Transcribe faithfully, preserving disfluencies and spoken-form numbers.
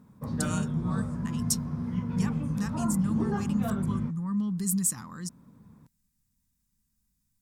Or night. Yep, that means no more waiting for, quote, normal business hours.